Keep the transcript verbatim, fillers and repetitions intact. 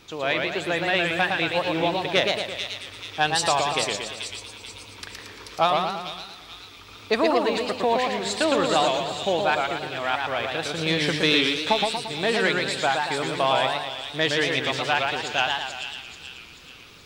away because they may in fact be what you want to get and start again. Um, if all of these precautions still result in a poor vacuum in your apparatus, and you should be constantly measuring this vacuum by measuring it on the vacuum stat